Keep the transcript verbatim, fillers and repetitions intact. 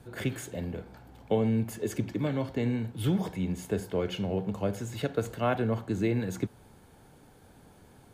Kriegsende. Und es gibt immer noch den Suchdienst des Deutschen Roten Kreuzes. Ich habe das gerade noch gesehen. Es gibt